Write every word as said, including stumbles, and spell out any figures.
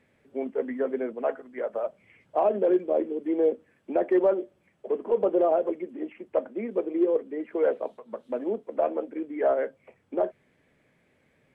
का वीजा देने से मना कर दिया था। आज नरेंद्र भाई मोदी ने न केवल खुद को बदला है बल्कि देश की तकदीर बदली है और देश को ऐसा मजबूत प्रधानमंत्री दिया है। न